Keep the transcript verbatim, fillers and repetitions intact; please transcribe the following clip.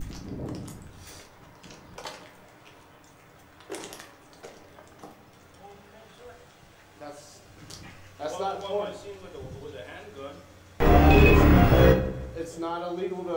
That's that's what, not what for, seems like a, with a handgun. It's not illegal to